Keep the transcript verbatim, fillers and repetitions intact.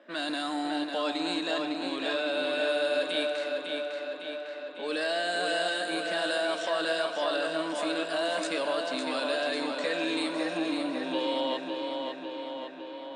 قليلا أولئك أولئك لا خلاق لهم في الآخرة ولا يكلمهم